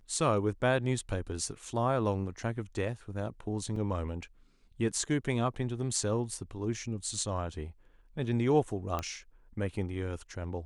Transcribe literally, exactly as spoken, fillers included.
So, with bad newspapers that fly along the track of death without pausing a moment, yet scooping up into themselves the pollution of society, and in the awful rush, making the earth tremble.